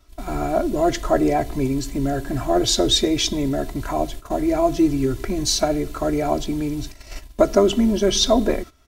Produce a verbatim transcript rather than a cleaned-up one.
uh, large cardiac meetings, the American Heart Association, the American College of Cardiology, the European Society of Cardiology meetings. But those meetings are so big